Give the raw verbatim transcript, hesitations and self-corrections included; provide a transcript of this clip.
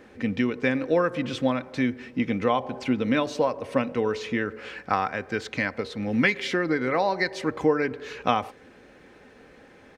You can do it then, or if you just want it to, you can drop it through the mail slot, the front doors here uh, at this campus, and we'll make sure that it all gets recorded. Uh,